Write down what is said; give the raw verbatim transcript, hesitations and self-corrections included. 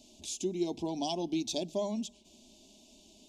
Studio Pro Model Beats headphones.